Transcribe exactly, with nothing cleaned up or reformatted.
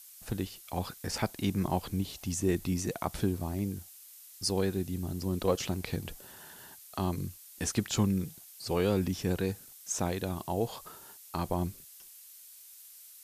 völlig auch, es hat eben auch nicht diese, diese Apfelweinsäure, die man so in Deutschland kennt. Ähm, es gibt schon säuerlichere Cider auch, aber